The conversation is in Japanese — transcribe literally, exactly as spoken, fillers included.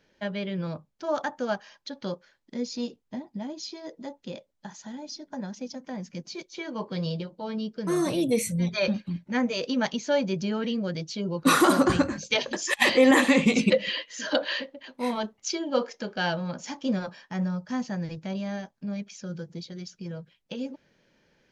調べるのと、あとは、ちょっと、私、え、来週だっけあ、再来週かな忘れちゃったんですけど、中、中国に旅行に行くのああ、いいで、ですね。うで、んうん。なんで、今、急いでデュオリンゴで中国語を勉強してまして、偉い。そう、もう中国とか、もうさっきの、あの、母さんのイタリアのエピソードと一緒ですけど、英語